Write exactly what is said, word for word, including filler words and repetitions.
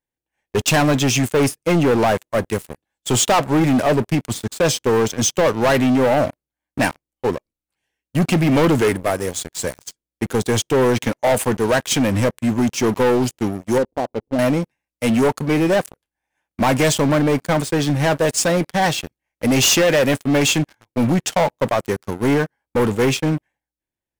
The challenges you face in your life are different. So stop reading other people's success stories and start writing your own. Now, hold up. You can be motivated by their success because their stories can offer direction and help you reach your goals through your proper planning and your committed effort. My guests on Money Making Conversation have that same passion, and they share that information when we talk about their career, motivation,